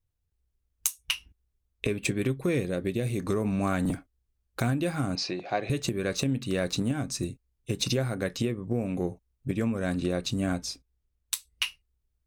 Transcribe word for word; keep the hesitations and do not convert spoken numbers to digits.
Ebicu birikwera biri ahaiguru omu mwanya, kandi ahansi hariho ekibira ky'emiti ya kinyaatsi ekiri hagati y'ebibungo biri omu rangi ya kinyaatsi.